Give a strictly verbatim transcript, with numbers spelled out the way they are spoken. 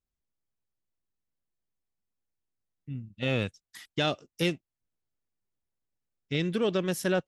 Hmm, evet. Ya en, Enduro'da mesela